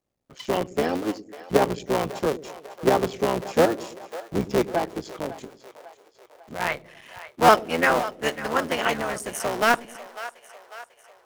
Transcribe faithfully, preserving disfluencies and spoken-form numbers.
strong families, you have a strong church. You have a strong church, we take back this culture. Right. Well, you know, the, the one thing I noticed that's so left